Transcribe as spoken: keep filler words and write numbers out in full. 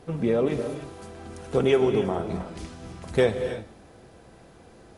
Bijeli? To nije vudu magija. Ok?